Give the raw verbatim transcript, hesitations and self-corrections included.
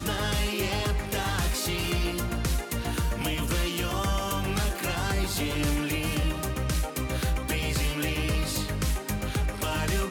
такси, мы вдвоем на край земли.